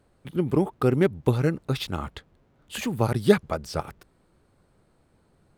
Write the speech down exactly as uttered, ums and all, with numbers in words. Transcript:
برٛونٛہہ کٔر مےٚ بحرن أچھ ناٹ۔ سُہ چُھ واریاہ بدذات۔